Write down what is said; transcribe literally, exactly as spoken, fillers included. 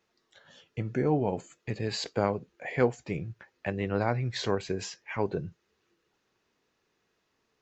In Beowulf it is spelled Healfdene and in Latin sources Haldan.